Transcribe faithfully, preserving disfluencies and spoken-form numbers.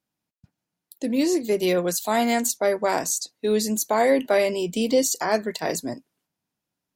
The music video was financed by West, who was inspired by an Adidas advertisement.